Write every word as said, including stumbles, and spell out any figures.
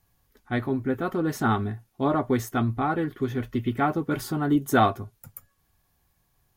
Hai completato l'esame, ora puoi stampare il tuo certificato personalizzato.